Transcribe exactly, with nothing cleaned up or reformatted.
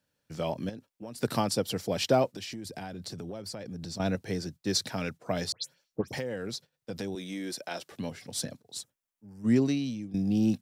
development. Once the concepts are fleshed out, the shoe is added to the website and the designer pays a discounted price for pairs that they will use as promotional samples. Really unique